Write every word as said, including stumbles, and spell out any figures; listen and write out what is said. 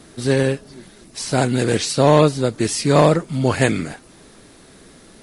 سرنوشت ساز و بسیار مهمه.